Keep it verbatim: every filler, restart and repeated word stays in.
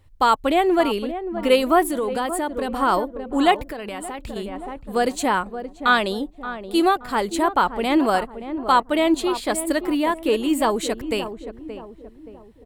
पापण्यांवरील Graves रोगाचा प्रभाव उलट करण्यासाठी वरच्या आणि किंवा खालच्या पापण्यांवर पापण्यांची शस्त्रक्रिया केली जाऊ शकते.